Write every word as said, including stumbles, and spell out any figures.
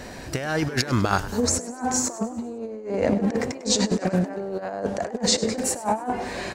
تايبة جنبها. هو صناعة الصابون هي بدها كتير جهد، بدها تقريبا شي ثلاث ساعات